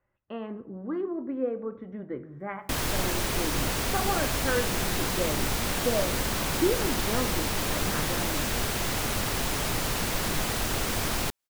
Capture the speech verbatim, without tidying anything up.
And we will be able to do the exact same thing. Someone encouraged me today that even Joseph,